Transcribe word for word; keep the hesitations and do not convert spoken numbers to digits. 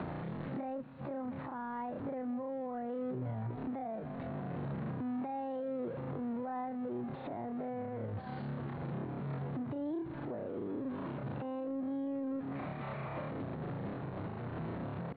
they still fight their boys, yeah. but they love each other deeply. And you